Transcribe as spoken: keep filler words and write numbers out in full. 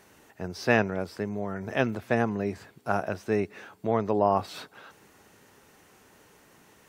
and Sandra as they mourn, and the families uh, as they mourn the loss